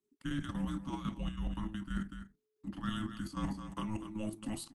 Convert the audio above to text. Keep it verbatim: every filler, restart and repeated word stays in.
que el aumento de apoyo permite ralentizar a los monstruos